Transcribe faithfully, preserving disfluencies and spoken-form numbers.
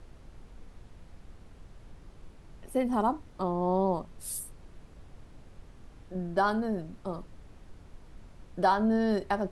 센 사람? 어, 나는, 어, 나는 약간